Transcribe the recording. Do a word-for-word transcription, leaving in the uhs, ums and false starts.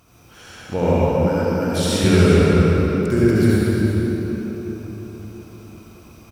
Hvor man siger, det, det, det,